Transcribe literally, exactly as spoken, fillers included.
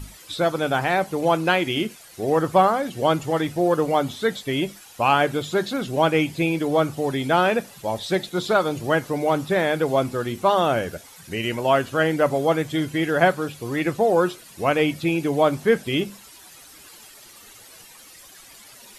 Seven and a half to one ninety. Four to fives, one twenty-four to one sixty. Five to sixes, one eighteen to one forty-nine, while six to sevens went from one ten to one thirty-five. Medium and large frame double one and two feeder heifers, three to fours, one eighteen to one fifty.